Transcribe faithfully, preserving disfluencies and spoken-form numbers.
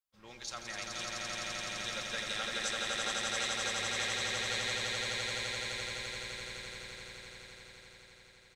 लोगों के सामने आएंगी। मुझे लगता है कि